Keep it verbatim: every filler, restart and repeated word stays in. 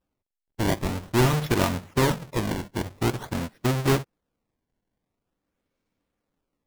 La canción se lanzó como el tercer sencillo.